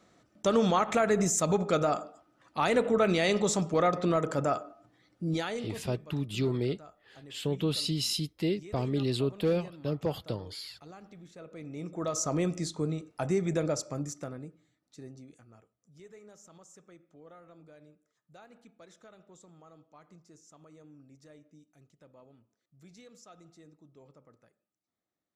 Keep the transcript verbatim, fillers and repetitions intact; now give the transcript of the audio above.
తను మాట్లాడేది సబబు కదా, ఆయన కూడా న్యాయం కోసం పోరాడుతున్నాడు కదా. న్యాయం Et Fatou Diome sont aussi cités parmi les auteurs d'importance. అలాంటి విషయాలపై నేను కూడా సమయం తీసుకొని అదే విధంగా స్పందిస్తానని చిరంజీవి అన్నారు. ఏదైనా సమస్యపై పోరాడడం గాని దానికి పరిష్కారం కోసం మనం పాటించే సమయం, నిజాయితీ, అంకితభావం విజయం సాధించేందుకు దోహదపడతాయి.